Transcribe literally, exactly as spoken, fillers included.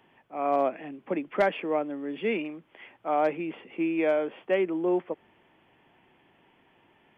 uh, and putting pressure on the regime, uh, he he uh, stayed aloof.